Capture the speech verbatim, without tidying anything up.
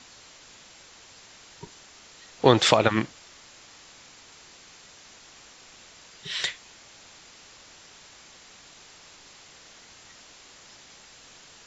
Und vor allem,